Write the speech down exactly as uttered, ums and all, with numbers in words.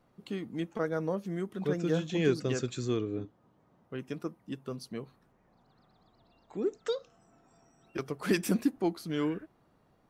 Que me pagar nove mil pra entrar em guerra. Quanto de dinheiro tá no seu tesouro, velho? oitenta e tantos mil. Quanto? Eu tô com oitenta e poucos mil.